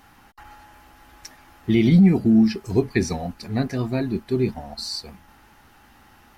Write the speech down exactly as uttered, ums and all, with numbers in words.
Les lignes rouges représentent l'intervalle de tolérance.